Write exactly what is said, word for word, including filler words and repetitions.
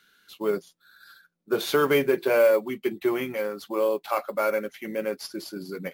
with the survey that uh, we've been doing, as we'll talk about in a few minutes. This is an